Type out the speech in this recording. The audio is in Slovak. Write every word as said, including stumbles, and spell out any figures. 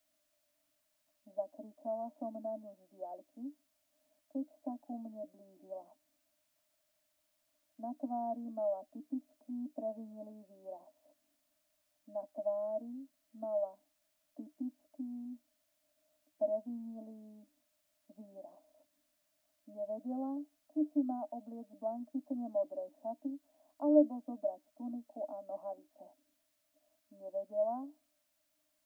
Zakričala som na ňu z diaľky, keď sa ku mne blížila. Na tvári mala typický previnilý výraz. Na tvári mala typický previnilý výraz. Nevedela, či si má obliec blankitne modrej šaty, alebo zobrať tuniku a nohavice. Nevedela,